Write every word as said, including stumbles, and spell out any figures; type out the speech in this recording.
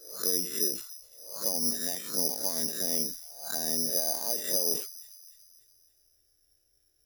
breaches from national quarantine and uh, hotels